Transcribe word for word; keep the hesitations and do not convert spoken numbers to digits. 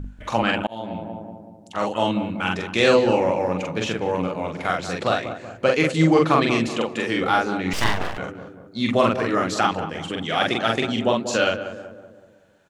comment on on Mandip Gill or, or on John Bishop or on the or on the characters they play. But if you were coming into Doctor Who as a new show, you'd want to put your own stamp on things, wouldn't you? I think I think you'd want to